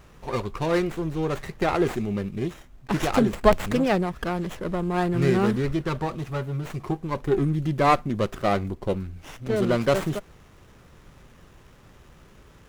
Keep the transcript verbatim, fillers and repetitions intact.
eure Coins und so, das kriegt ihr alles im Moment nicht. Ach, ja alles Bots ging ja noch gar nicht über meinem, nee, ne? bei dir geht der Bot nicht, weil wir müssen gucken, ob wir irgendwie die Daten übertragen bekommen. Stimmt, und solange das, das nicht...